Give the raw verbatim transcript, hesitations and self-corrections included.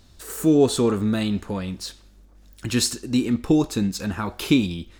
four sort of main points. Just the importance and how key